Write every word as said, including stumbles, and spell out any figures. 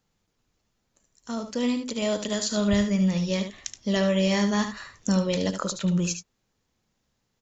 Autor entre otras obras de Nayar, laureada novela costumbrista.